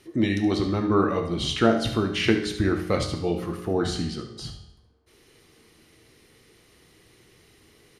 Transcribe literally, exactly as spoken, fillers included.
He was a member of the Stratford Shakespeare Festival for four seasons.